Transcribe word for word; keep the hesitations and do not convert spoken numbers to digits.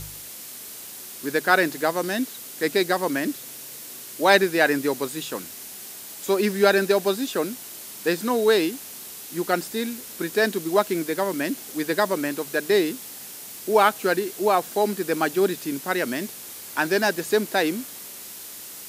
with the current government, K K government, while they are in the opposition. So if you are in the opposition, there is no way you can still pretend to be working in the government with the government of the day who actually who have formed the majority in parliament, and then at the same time